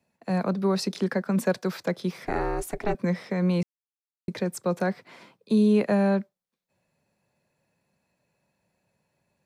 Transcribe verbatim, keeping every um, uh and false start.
Odbyło się kilka koncertów w takich sekretnych miejscach, secret spotach i